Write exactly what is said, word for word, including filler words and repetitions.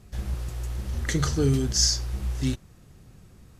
concludes the